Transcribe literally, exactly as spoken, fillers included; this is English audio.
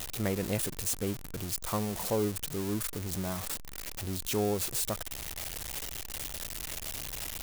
He made an effort to speak, but his tongue clove to the roof of his mouth, and his jaws stuck